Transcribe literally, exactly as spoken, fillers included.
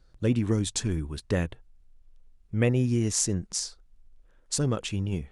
Lady Rose, too, was dead. Many years since. So much he knew.